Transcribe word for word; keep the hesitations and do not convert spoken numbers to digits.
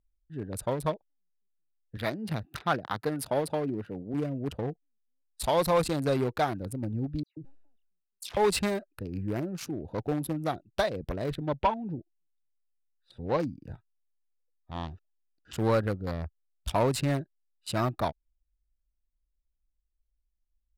日了曹操。人家他俩跟曹操又是无冤无仇，曹操现在又干得这么牛逼，超迁给袁术和公孙瓒带不来什么帮助，所以呀、啊，啊，说这个陶谦想搞